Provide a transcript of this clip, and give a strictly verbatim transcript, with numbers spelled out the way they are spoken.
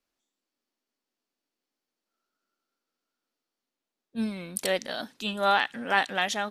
嗯，对的，因为蓝蓝蓝山